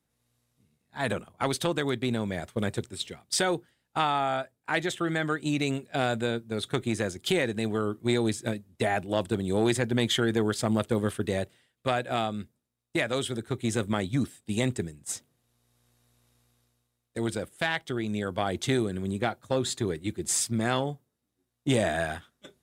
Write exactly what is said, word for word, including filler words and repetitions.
I don't know. I was told there would be no math when I took this job. So uh, I just remember eating uh, the those cookies as a kid, and they were, we always, uh, Dad loved them, and you always had to make sure there were some left over for Dad. But um, yeah, those were the cookies of my youth, the Entenmann's. There was a factory nearby, too, and when you got close to it, you could smell. Yeah.